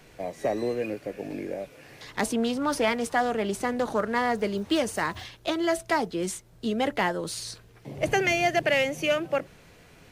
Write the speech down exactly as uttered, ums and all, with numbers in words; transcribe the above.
la salud de nuestra comunidad. Asimismo, se han estado realizando jornadas de limpieza en las calles y mercados. Estas medidas de prevención por